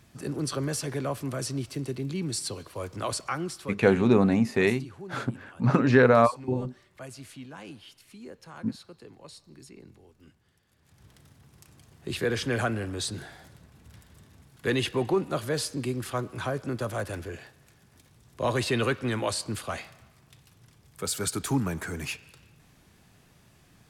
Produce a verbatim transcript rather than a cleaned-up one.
in unsere Messer gelaufen, weil sie nicht hinter den Limes zurück wollten. Aus Angst vor... E que ajuda, eu nem sei. Mas no geral... Weil sie vielleicht vier Tagesschritte im Osten gesehen wurden. Ich werde schnell handeln müssen. Wenn ich Burgund nach Westen gegen Franken halten und erweitern will, brauche ich den Rücken im Osten frei. Was wirst du tun, mein König?